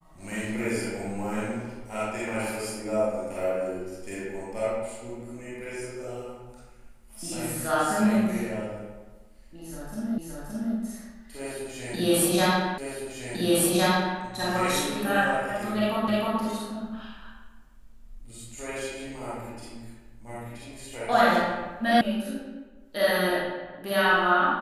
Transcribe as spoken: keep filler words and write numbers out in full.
Uma empresa como a M há de ter mais facilidade de entrar de ter contactos do que uma empresa da Exatamente. Exatamente, exatamente. Tu és do género. E assim já, tu és do género. E assim já, já podes explicar onde é que é contexto. Dos strategy marketing. Marketing strategy. Olha, momento, uh, B A